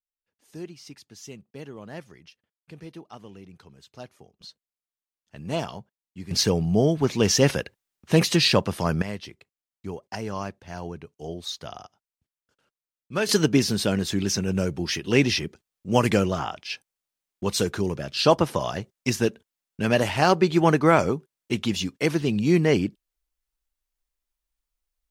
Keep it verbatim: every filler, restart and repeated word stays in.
thirty-six percent better on average compared to other leading commerce platforms. And now you can sell more with less effort thanks to Shopify Magic, your A I-powered all-star. Most of the business owners who listen to No Bullshit Leadership want to go large. What's so cool about Shopify is that no matter how big you want to grow, it gives you everything you need